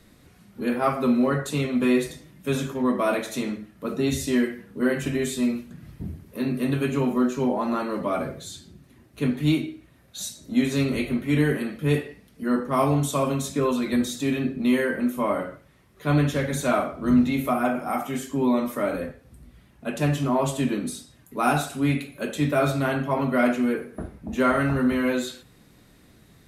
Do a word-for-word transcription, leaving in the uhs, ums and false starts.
We have the more team-based physical robotics team, but this year we're introducing in individual virtual online robotics. Compete using a computer and pit your problem-solving skills against students near and far. Come and check us out, room D five, after school on Friday. Attention all students. Last week, a two thousand nine Palma graduate, Jaron Ramirez,